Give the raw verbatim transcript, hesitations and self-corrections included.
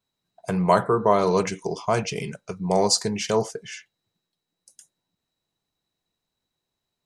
and microbiological hygiene of molluscan shellfish.